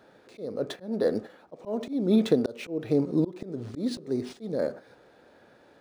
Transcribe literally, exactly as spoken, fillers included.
Kim attending a party meeting that showed him looking visibly thinner.